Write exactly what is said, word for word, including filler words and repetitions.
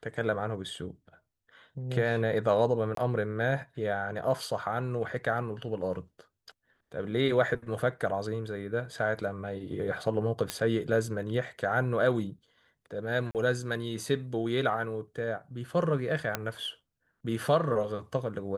تكلم عنه بالسوء. كان ماشي. إذا غضب من أمر ما يعني أفصح عنه وحكى عنه لطوب الأرض. طب ليه واحد مفكر عظيم زي ده ساعة لما ي- يحصل له موقف سيء لازما يحكي عنه قوي؟ تمام، ولازما يسب ويلعن وبتاع، بيفرغ يا أخي عن نفسه، بيفرغ الطاقة اللي جواه.